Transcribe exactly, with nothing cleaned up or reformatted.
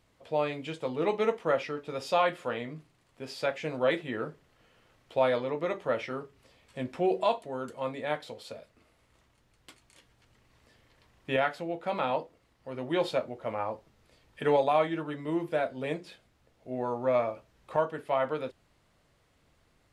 Applying just a little bit of pressure to the side frame, this section right here. Apply a little bit of pressure and pull upward on the axle set. The axle will come out, or the wheel set will come out. It will allow you to remove that lint or uh, carpet fiber that's